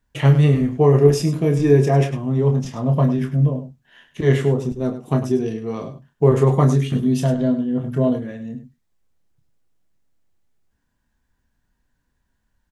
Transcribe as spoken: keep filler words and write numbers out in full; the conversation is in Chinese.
产品或者说新科技的加成有很强的换机冲动，这也是我现在不换机的一个，或者说换机频率下降的一个很重要的原因。